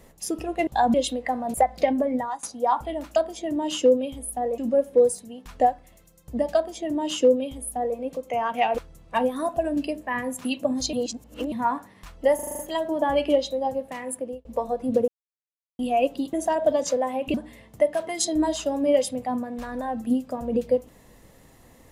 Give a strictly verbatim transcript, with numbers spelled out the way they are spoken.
सूत्रों के अब रश्मिका मंदाना सितंबर लास्ट या फिर कपिल शर्मा शो में हिस्सा ले अक्टूबर फर्स्ट वीक तक द कपिल शर्मा शो में हिस्सा लेने को तैयार है और यहाँ पर उनके फैंस भी पहुंचे। यहाँ दरअसल को बता दें कि रश्मिका के फैंस के लिए बहुत ही बड़ी है कि अनुसार पता चला है कि द कपिल शर्मा शो में रश्मिका मंदाना भी कॉमेडी कर